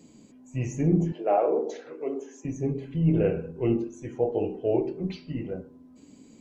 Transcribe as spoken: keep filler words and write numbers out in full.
Sie sind laut und sie sind viele, und sie fordern Brot und Spiele.